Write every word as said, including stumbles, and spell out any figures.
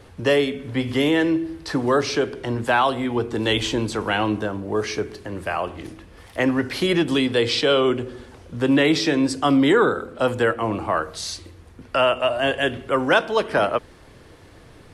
They began to worship and value what the nations around them worshiped and valued. And repeatedly they showed the nations a mirror of their own hearts, uh, a, a, a replica of